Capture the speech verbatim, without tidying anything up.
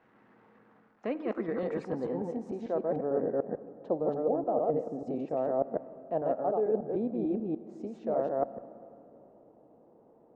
Thank you for your interest in the Instant C Sharp converter. To learn more about Instant C Sharp and our other V B C Sharp